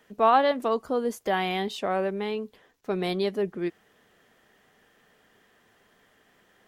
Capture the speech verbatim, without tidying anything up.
They brought in vocalist Diane Charlemagne for many of the group's